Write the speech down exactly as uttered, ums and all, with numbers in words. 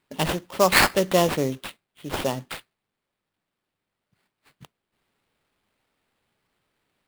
as across the desert, he said.